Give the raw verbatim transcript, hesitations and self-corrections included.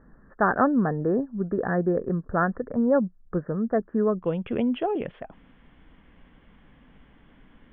Start on Monday with the idea implanted in your bosom that you are going to enjoy yourself.